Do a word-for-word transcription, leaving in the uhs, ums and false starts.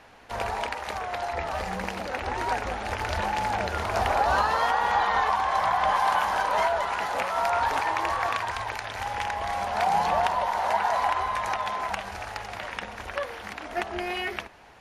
Pekne.